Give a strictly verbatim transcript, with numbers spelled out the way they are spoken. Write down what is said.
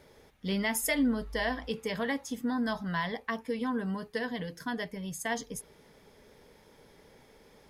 Les nacelles moteurs étaient relativement normales, accueillant le moteur et le train d'atterrissage essentiel.